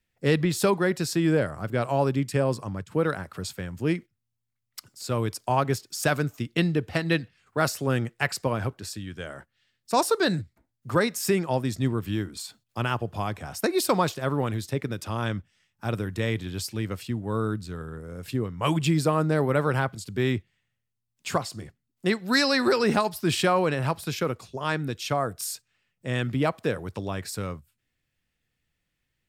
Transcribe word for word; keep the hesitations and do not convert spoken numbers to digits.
It'd be so great to see you there. I've got all the details on my Twitter at Chris Van Vliet. So it's August seventh, the Independent Wrestling Expo. I hope to see you there. It's also been great seeing all these new reviews on Apple Podcasts. Thank you so much to everyone who's taken the time out of their day to just leave a few words or a few emojis on there, whatever it happens to be. Trust me, it really, really helps the show, and it helps the show to climb the charts and be up there with the likes of